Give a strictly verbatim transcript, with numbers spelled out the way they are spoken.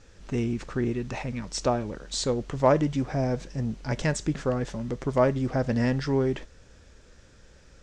they've created the Hangout styler. So provided you have, and I can't speak for iPhone, but provided you have an Android